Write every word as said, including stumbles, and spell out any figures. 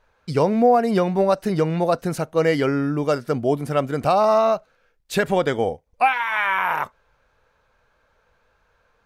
영모 아닌 영모 같은 영모 같은 사건에 연루가 됐던 모든 사람들은 다 체포가 되고 아!